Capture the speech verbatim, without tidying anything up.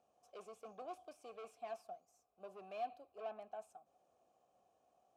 Existem duas possíveis reações: movimento e lamentação.